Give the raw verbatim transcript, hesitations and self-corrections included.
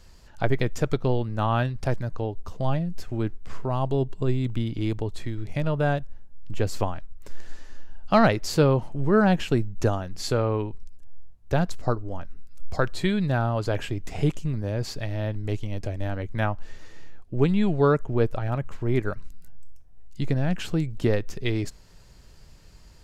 I think a typical non-technical client would probably be able to handle that just fine. All right, so we're actually done. So that's part one. Part two now is actually taking this and making it dynamic. Now, when you work with Ionic Creator, you can actually get a